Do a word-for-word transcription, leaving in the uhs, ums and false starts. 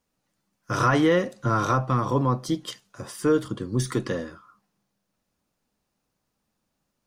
Raillait un rapin romantique à feutre de mousquetaire.